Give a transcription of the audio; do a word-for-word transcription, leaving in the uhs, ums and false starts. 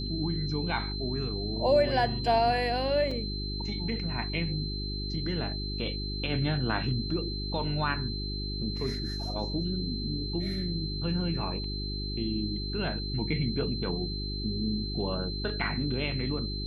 phụ huynh xuống gặp. Ôi rồi ôi là trời ơi. Chị biết là em chị biết là kẻ em nhá là hình tượng con ngoan thôi, cũng cũng hơi hơi giỏi, thì tức là một cái hình tượng kiểu của tất cả những đứa em đấy luôn.